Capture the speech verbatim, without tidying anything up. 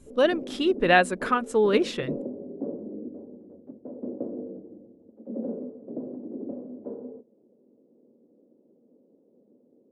Let him keep it as a consolation.